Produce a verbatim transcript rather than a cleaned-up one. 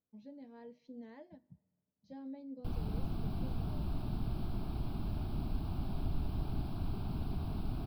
En général, finale, Jermaine González est président.